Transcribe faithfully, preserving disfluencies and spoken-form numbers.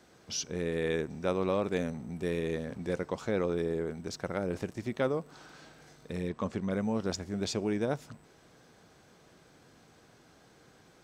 Pues, eh, dado la orden de, de recoger o de descargar el certificado, eh, confirmaremos la estación de seguridad